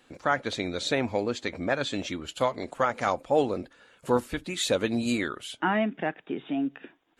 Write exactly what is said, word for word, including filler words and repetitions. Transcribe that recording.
practicing the same holistic medicine she was taught in Krakow, Poland, for fifty-seven years. I'm practicing